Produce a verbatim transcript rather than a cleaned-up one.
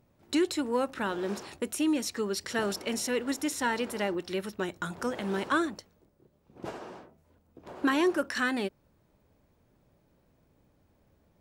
Due to war problems, the Timia school was closed, and so it was decided that I would live with my uncle and my aunt. My uncle Kane